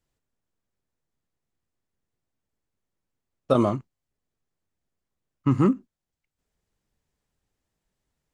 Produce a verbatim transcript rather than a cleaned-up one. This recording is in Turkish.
Tamam. Hı hı.